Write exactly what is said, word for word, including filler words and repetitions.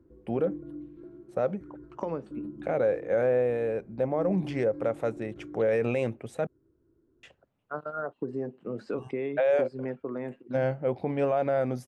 Tura, sabe? Como assim? Cara, é... demora um dia pra fazer, tipo, é lento, sabe? Ah, cozinha, ok, É, cozimento lento. né? Eu comi lá na, nos